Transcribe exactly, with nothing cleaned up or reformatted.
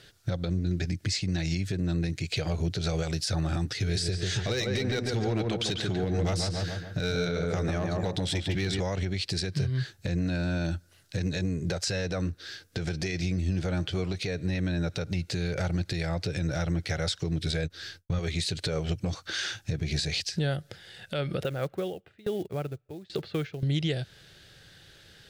Ja, ben, ben ik misschien naïef en dan denk ik, ja goed, er zal wel iets aan de hand geweest zijn. Allee, ik denk dat het gewoon het opzet geworden was. Uh, van ja, laat ons hier twee zwaargewichten zetten. Mm-hmm. En, uh, en, en dat zij dan de verdediging hun verantwoordelijkheid nemen en dat dat niet de arme Theater en de arme Carrasco moeten zijn. Wat we gisteren trouwens ook nog hebben gezegd. Ja, uh, wat mij ook wel opviel, waren de posts op social media.